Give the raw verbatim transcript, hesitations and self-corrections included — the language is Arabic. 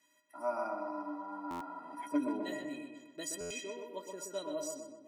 آه حلو بس شو وقت إصدار رسمي